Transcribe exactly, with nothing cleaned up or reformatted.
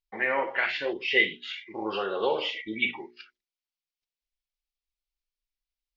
Romeo caça ocells, rosegadors i micos.